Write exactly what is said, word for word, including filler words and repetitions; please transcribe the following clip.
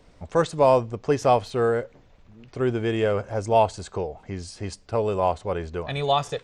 Well, first of all, the police officer through the video has lost his cool. He's he's totally lost what he's doing. And he lost it